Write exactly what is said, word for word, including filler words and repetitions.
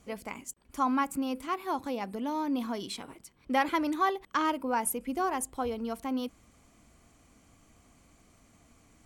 گرفته است تا متن طرح آقای عبدالله نهایی شود. در همین حال ارگ و سپیدار از پایان یافتن